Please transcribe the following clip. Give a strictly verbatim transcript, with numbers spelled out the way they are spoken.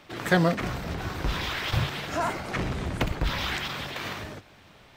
开门。